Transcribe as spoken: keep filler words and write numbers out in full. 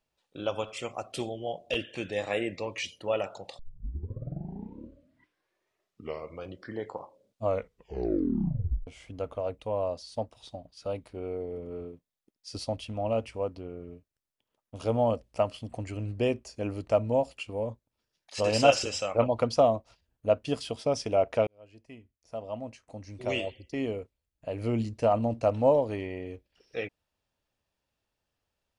La voiture, à tout moment, elle peut dérailler, donc je dois la contrôler, la manipuler, quoi. Ouais, je suis d'accord avec toi à cent pour cent. C'est vrai que ce sentiment-là, tu vois, de vraiment, t'as l'impression de conduire une bête, elle veut ta mort, tu vois. Genre, C'est il y en a, ça, c'est c'est ça. vraiment comme ça, hein. La pire sur ça, c'est la Carrera G T. Ça, vraiment, tu conduis une Carrera Oui, G T, euh, elle veut littéralement ta mort et